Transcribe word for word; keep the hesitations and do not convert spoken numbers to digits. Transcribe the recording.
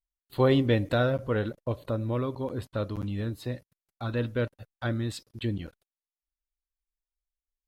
Fue inventada por el oftalmólogo estadounidense Adelbert Ames júnior